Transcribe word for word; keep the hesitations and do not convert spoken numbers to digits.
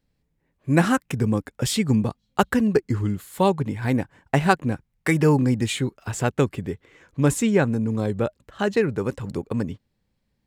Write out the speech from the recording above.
ꯅꯍꯥꯛꯀꯤꯗꯃꯛ ꯑꯁꯤꯒꯨꯝꯕ ꯑꯀꯟꯕ ꯏꯍꯨꯜ ꯐꯥꯎꯒꯅꯤ ꯍꯥꯏꯅ ꯑꯩꯍꯥꯛꯅ ꯀꯩꯗꯧꯉꯩꯗꯁꯨ ꯑꯥꯁꯥ ꯇꯧꯈꯤꯗꯦ ꯫ ꯃꯁꯤ ꯌꯥꯝꯅ ꯅꯨꯡꯉꯥꯏꯕ ꯊꯥꯖꯔꯨꯗꯕ ꯊꯧꯗꯣꯛ ꯑꯃꯅꯤ ꯫